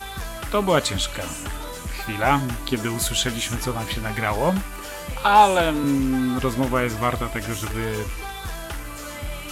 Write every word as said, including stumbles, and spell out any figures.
To była ciężka chwila, kiedy usłyszeliśmy, co nam się nagrało, ale rozmowa jest warta tego, żeby